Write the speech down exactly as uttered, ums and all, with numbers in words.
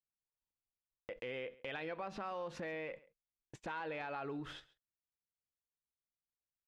Eh, el año pasado se sale a la luz